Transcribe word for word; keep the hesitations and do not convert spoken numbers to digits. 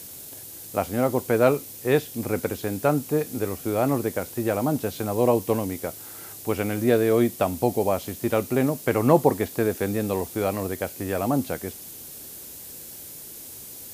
La señora Cospedal es representante de los ciudadanos de Castilla-La Mancha, es senadora autonómica. Pues en el día de hoy tampoco va a asistir al Pleno, pero no porque esté defendiendo a los ciudadanos de Castilla-La Mancha, que es